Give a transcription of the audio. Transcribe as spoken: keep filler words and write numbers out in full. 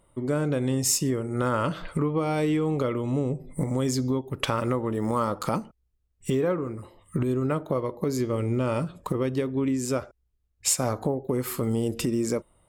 Uganda n'ensi yonna lubaayo nga lumu omwezi gw'okutaano buli mwaka, era luno lwe lunaku abakozi bonna kwe bajaguliza ssaako okwefumiitiriza.